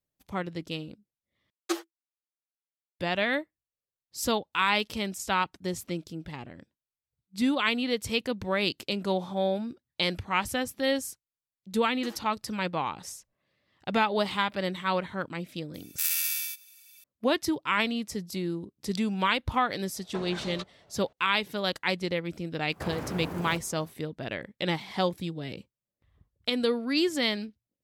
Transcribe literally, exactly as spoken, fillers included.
part of the game better so I can stop this thinking pattern? Do I need to take a break and go home and process this? Do I need to talk to my boss about what happened and how it hurt my feelings? What do I need to do to do my part in the situation so I feel like I did everything that I could to make myself feel better in a healthy way? And the reason